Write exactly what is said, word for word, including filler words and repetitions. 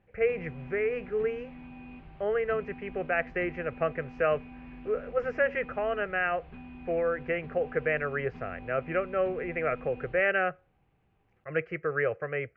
Page, vaguely only known to people backstage and a Punk himself, was essentially calling him out for getting Colt Cabana reassigned. Now, if you don't know anything about Colt Cabana, I'm going to keep it real. From a